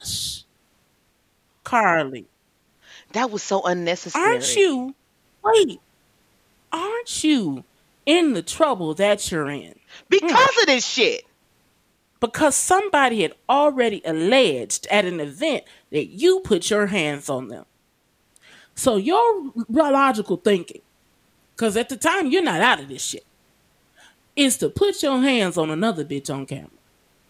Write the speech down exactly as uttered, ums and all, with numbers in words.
Carly. That was so unnecessary. Aren't you? Wait. Aren't you in the trouble that you're in? Because mm. of this shit. Because somebody had already alleged at an event that you put your hands on them. So your logical thinking, because at the time you're not out of this shit, is to put your hands on another bitch on camera.